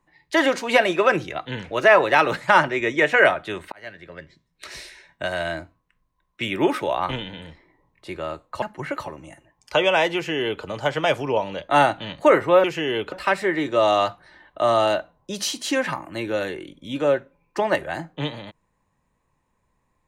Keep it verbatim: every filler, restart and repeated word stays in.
这就出现了一个问题了。嗯，我在我家楼下这个夜市啊，就发现了这个问题。呃，比如说啊，嗯嗯，这个烤不是烤冷面的，他原来就是可能他是卖服装的，嗯嗯，或者说就是他是这个呃一汽汽车厂那个一个装载员，嗯嗯。